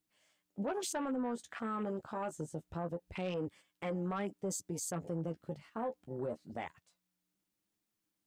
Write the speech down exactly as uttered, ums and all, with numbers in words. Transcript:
What are some of the most common causes of pelvic pain, and might this be something that could help with that?